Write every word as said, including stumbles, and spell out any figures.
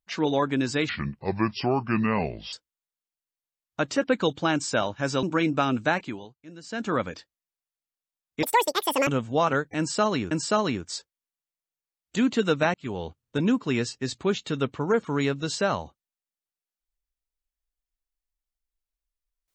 structural organization of its organelles. A typical plant cell has a membrane-bound vacuole in the center of it. It stores the excess amount of water and solute and solutes. Due to the vacuole, the nucleus is pushed to the periphery of the cell.